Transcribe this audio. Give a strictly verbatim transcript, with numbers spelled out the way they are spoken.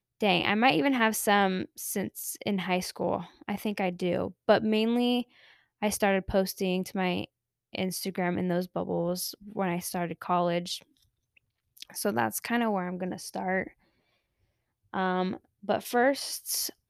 Dang, I might even have some since in high school. I think I do, but mainly I started posting to my Instagram in those bubbles when I started college. So that's kinda where I'm gonna start. Um, but first,